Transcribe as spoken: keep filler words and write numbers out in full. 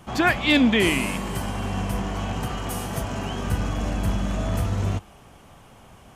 to Indy.